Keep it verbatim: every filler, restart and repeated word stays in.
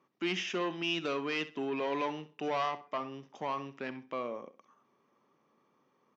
Please show me the way to Lorong Tukang Temple.